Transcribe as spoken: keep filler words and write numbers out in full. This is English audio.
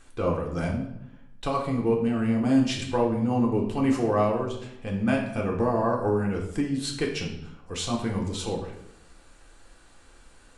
daughter then. Talking about Miriam Ann, she's probably known about twenty-four hours and met at a bar or in a thieves' kitchen or something of the sort.